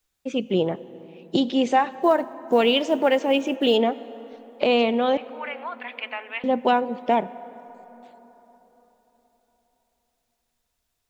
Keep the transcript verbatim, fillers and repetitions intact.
disciplina. Y quizás por, por irse por esa disciplina, eh, no descubren otras que tal vez le puedan gustar.